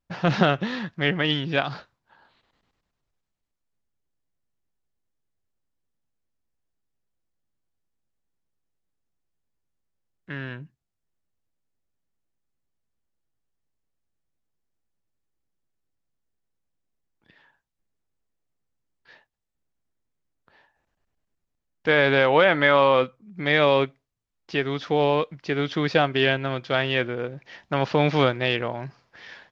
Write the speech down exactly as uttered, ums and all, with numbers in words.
没什么印象。嗯对对，我也没有没有解读出解读出像别人那么专业的、那么丰富的内容。